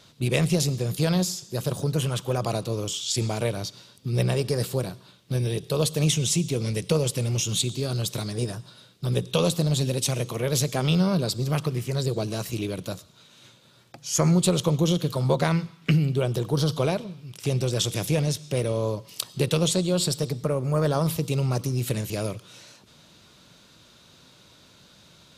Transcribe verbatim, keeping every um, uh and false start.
Vivencias, intenciones de hacer juntos una escuela para todos, sin barreras, donde nadie quede fuera, donde todos tenéis un sitio, donde todos tenemos un sitio a nuestra medida, donde todos tenemos el derecho a recorrer ese camino en las mismas condiciones de igualdad y libertad. Son muchos los concursos que convocan durante el curso escolar, cientos de asociaciones, pero de todos ellos, este que promueve la ONCE tiene un matiz diferenciador.